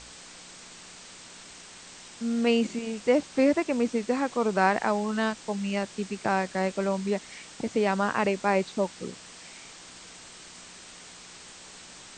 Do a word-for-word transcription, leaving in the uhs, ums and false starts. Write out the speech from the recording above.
Me hiciste, fíjate que me hiciste acordar a una comida típica de acá de Colombia que se llama arepa de chocolo.